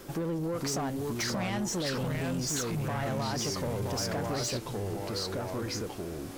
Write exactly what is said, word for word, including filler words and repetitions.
really works on translating these biological discoveries that